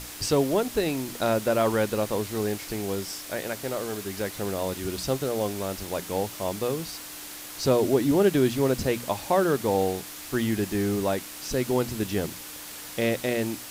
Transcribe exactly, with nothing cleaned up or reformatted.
So one thing uh, that I read that I thought was really interesting was, and I cannot remember the exact terminology, but it's something along the lines of like goal combos. So what you want to do is you want to take a harder goal for you to do, like say go into the gym, and, and